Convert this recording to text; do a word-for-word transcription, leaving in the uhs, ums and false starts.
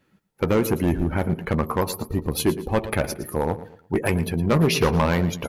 For those of you who haven't come across the People Soup podcast before, we aim to nourish your mind,